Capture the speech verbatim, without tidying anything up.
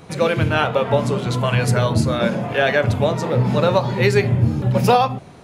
Got him in that, but Bonza was just funny as hell, so yeah, I gave it to Bonza, but whatever, easy. What's up?